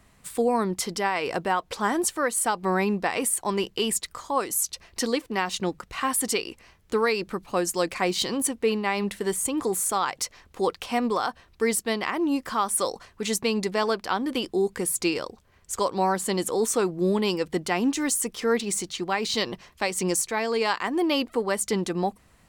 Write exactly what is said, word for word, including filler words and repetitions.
Forum today about plans for a submarine base on the east coast to lift national capacity. Three proposed locations have been named for the single site, Port Kembla, Brisbane and Newcastle, which is being developed under the AUKUS deal. Scott Morrison is also warning of the dangerous security situation facing Australia and the need for Western democracy.